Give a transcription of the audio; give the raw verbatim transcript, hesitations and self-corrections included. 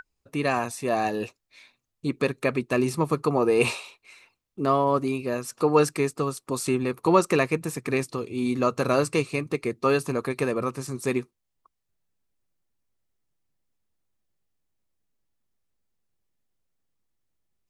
tira hacia el hipercapitalismo fue como de, no digas, ¿cómo es que esto es posible? ¿Cómo es que la gente se cree esto? Y lo aterrador es que hay gente que todavía se lo cree que de verdad es en serio.